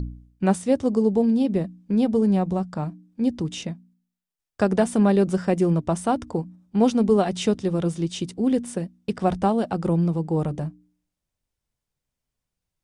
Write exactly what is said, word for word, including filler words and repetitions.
На светло-голубом небе не было ни облака, ни тучи. Когда самолет заходил на посадку, можно было отчетливо различить улицы и кварталы огромного города.